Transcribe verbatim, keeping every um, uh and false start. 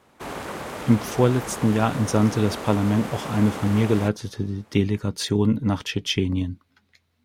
Im vorletzten Jahr entsandte das Parlament auch eine von mir geleitete Delegation nach Tschetschenien.